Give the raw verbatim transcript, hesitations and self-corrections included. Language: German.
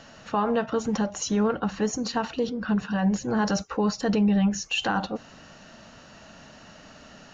Form der Präsentation auf wissenschaftlichen Konferenzen hat das Poster den geringsten Status.